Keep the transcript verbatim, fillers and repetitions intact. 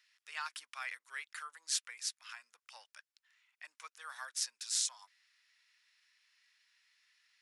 They occupy a great curving space behind the pulpit and put their hearts into song.